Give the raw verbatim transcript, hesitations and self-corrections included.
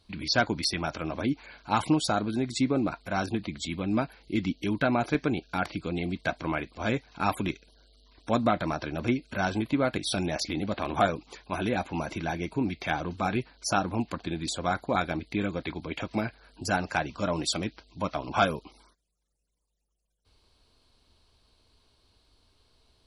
भिसाको विषय मात्र नभई आफ्नो सार्वजनिक जीवनमा, राजनैतिक जीवनमा यदि एउटा मात्रै पनि आर्थिक अनियमितता प्रमाणित भए आफूले पदबाट मात्रै नभई राजनीतिबाटै सन्यास लिने बताउनुभयो। उहाँले आफूमाथि लागेको मिथ्या आरोपबारे सार्वभौम प्रतिनिधि सभाको आगामी तेह्र गतेको बैठकमा जानकारी गराउने समेत बताउनुभयो।